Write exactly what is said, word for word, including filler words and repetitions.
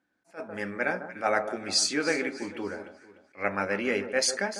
Ha estat membre de la Comissió d'Agricultura, Ramaderia i Pesca